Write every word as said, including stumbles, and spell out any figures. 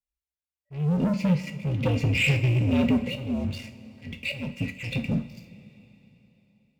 There are also several dozen heavy metal columns and pads of catapults.